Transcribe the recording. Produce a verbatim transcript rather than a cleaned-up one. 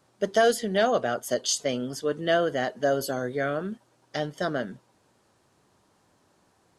But those who know about such things would know that those are Urim and Thummim.